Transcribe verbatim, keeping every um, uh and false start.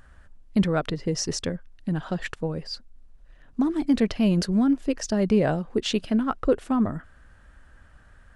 interrupted his sister in a hushed voice. "Mamma entertains one fixed idea which she cannot put from her."